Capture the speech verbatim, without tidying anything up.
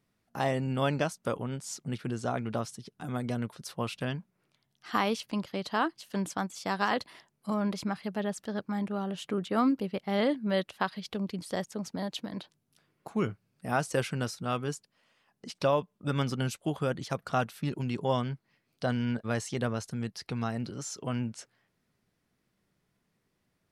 einen neuen Gast bei uns und ich würde sagen, du darfst dich einmal gerne kurz vorstellen. Hi, ich bin Greta, ich bin zwanzig Jahre alt und ich mache hier bei der Spirit mein duales Studium, B W L, mit Fachrichtung Dienstleistungsmanagement. Cool, ja, ist sehr schön, dass du da bist. Ich glaube, wenn man so einen Spruch hört, ich habe gerade viel um die Ohren, dann weiß jeder, was damit gemeint ist. Und